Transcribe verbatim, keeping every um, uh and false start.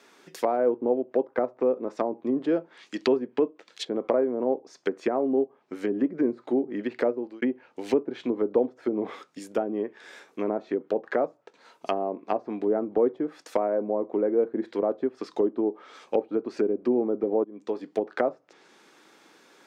Това е отново подкаста на Sound Ninja и този път ще направим едно специално великденско и бих казал дори вътрешно ведомствено издание на нашия подкаст. А, аз съм Боян Бойчев, това е моя колега Христо Рачев, с който общо взето се редуваме да водим този подкаст.